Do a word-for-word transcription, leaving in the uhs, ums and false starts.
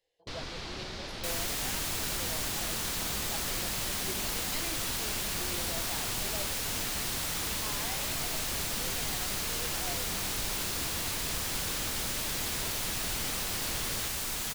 what you're eating before and